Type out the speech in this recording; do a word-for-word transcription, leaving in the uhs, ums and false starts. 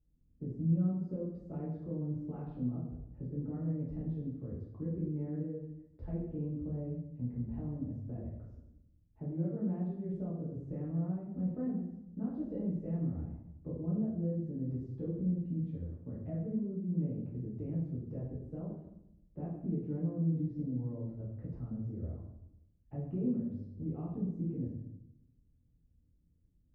This neon-soaked side-scrolling slash-em-up has been garnering attention for its gripping narrative, tight gameplay, and compelling aesthetics. Have you ever imagined yourself as a samurai, my friends? Not just any samurai, but one that lives in a dystopian future where every move you make is a dance with death itself? That's the adrenaline-inducing world of Katana Zero. As gamers, we often seek an